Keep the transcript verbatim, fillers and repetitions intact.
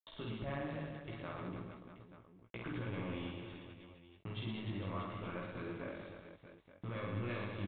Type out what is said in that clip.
Tutto dipende e sta a lui. E qui torniamo lì. Non c'è niente di romantico nella storia di Tess. Non è un, non è un film